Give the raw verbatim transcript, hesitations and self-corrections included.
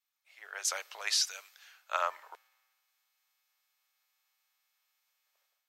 here as I place them. Um,